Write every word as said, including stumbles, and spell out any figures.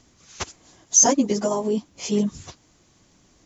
всадник без головы фильм